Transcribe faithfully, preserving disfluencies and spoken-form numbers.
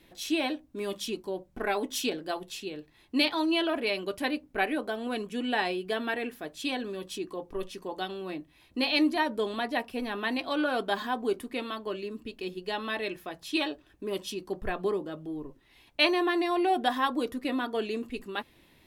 Chiel miochiko prauchiel gauchiel. Ne ong'ielo riengo tarik prariyo gang'wen Julai gamar elfu achiel miochiko prochiko gang'wen. Ne en jadhong' ma ja Kenya mane oloyo dhahabu e tuke mag Olimpik e higa mar elfu achiel miochiko praboro gaboro. En ema ne oloyo dhahabu e tuke mag Olimpik ma